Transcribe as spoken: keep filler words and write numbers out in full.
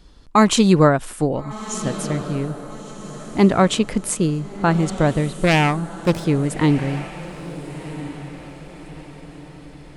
"Archie, you are a fool," said Sir Hugh. And Archie could see by his brother's brow that Hugh was angry.